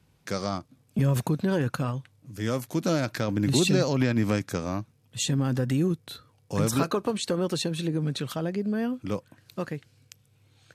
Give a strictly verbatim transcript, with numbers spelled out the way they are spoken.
קרא. יואב קוטנר היקר. ויואב קוטנר היקר, בניגוד לשם... לאולי יניב היקרה. בשם ההדדיות. אני צריכה ל... כל פעם שאתה אומר את השם שלי גם את שלך להגיד מהר? לא. אוקיי.